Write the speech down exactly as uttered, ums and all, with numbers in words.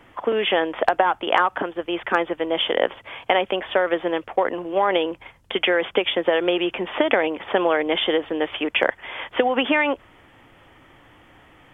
conclusions about the outcomes of these kinds of initiatives, and I think serve as an important warning to jurisdictions that are maybe considering similar initiatives in the future. So we'll be hearing